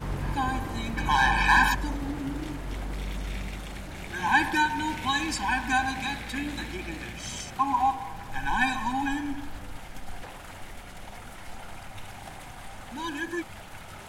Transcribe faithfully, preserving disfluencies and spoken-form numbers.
I think I have to. I've got no place I've got to get to that he can just show up and I owe him. Not every